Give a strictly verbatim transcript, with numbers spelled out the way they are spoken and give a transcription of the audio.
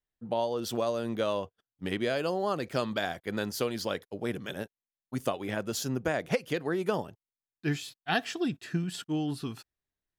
ball as well and go, maybe I don't want to come back. And then Sony's like, oh, wait a minute. We thought we had this in the bag. Hey, kid, where are you going? There's actually two schools of